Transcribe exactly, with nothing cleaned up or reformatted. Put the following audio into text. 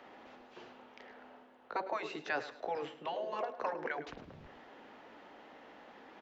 какой сейчас курс доллара к рублю